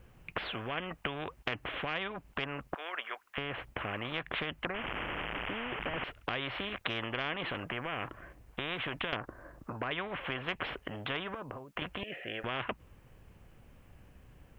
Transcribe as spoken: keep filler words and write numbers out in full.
x one two eight five pin code युक्ते स्थानीय क्षेत्रे ई एस आई सी केन्द्राणि सन्ति वा येषु च बायोफिजिक्स् जैवभौतिकी सेवाः